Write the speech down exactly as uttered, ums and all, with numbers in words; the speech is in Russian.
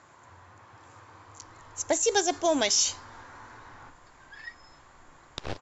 спасибо за помощь